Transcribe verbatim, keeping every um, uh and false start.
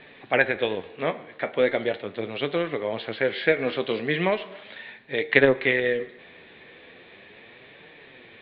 Aparece todo, ¿no? Puede cambiar todo. Entonces nosotros lo que vamos a hacer es ser nosotros mismos. Eh, creo que